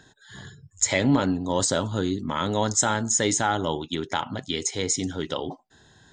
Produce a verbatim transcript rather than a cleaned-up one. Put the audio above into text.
請問我想去馬鞍山西沙路要搭乜嘢車先去到